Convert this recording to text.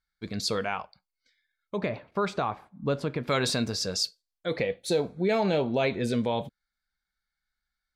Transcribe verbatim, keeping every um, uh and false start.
we can sort out. Okay, first off, let's look at photosynthesis. Okay, so we all know light is involved